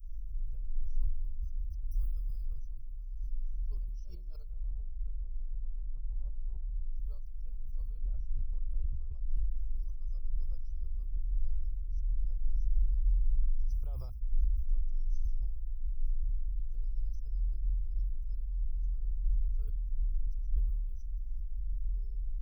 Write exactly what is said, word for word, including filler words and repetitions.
ściganie do sądu, telefonowania do sądu. To oczywiście inna sprawa. Ogląd dokumentu, wgląd internetowy. Jasne, portal informacyjny, który można zalogować i oglądać dokładnie, u której sekretarki jest w danym momencie sprawa. To, to, jest, to, są, to jest jeden z elementów. No jednym z elementów tego całego procesu jest również